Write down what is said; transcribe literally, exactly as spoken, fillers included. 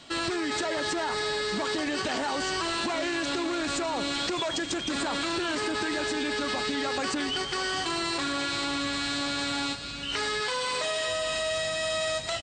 D J attack, rocking in the house. Where is the whistle? Come on, check this out. This is the thing I see to rocking on my team.